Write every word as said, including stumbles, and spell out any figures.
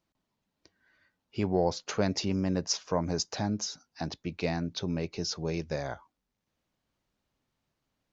He was twenty minutes from his tent and began to make his way there.